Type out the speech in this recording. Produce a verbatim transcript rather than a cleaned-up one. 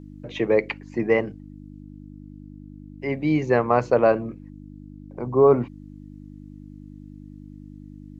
شبك سيدين إبيزا مثلا، جولف